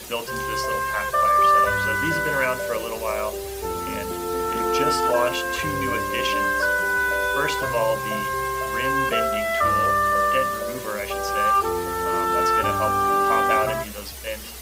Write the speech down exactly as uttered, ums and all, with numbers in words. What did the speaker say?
built into this little pacifier setup. So these have been around for a little while, and they've just launched two new additions. First of all, the rim bending tool, or dent remover I should say, um, that's going to help pop out any of those bent